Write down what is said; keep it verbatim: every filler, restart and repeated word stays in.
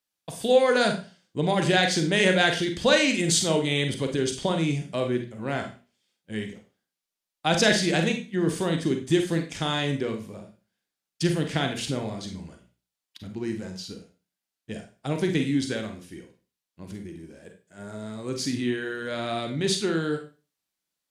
Florida, Lamar Jackson may have actually played in snow games, but there's plenty of it around. There you go. That's actually, I think you're referring to a different kind of, uh, different kind of snow, Ozzy Moment. I believe that's, uh, yeah. I don't think they use that on the field. I don't think they do that. Uh, let's see here. Uh, Mister